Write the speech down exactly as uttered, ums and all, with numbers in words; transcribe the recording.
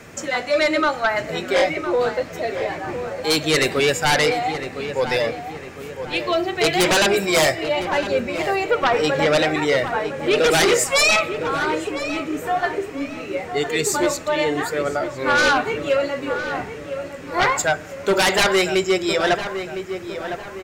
छिलाते मैंने मंगवाया था, ठीक है, बहुत अच्छा प्यारा। एक ये देखो, ये सारे पौधे हैं। ये कौन सा पेड़ है? ये वाला भी लिया है। हाँ, ये भी तो, ये तो वाइट वाला, एक ये वाला भी लिया है। तो गाइस हां, ये दूसरा वाला किसने लिया है? ये क्रिसमस ट्री है दूसरे वाला। हां, ये वाला भी होता है। अच्छा, तो गाइस आप देख लीजिए कि ये वाला, आप देख लीजिए कि ये वाला